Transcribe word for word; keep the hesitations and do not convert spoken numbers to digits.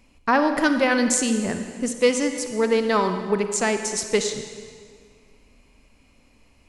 I will come down and see him. His visits, were they known, would excite suspicion.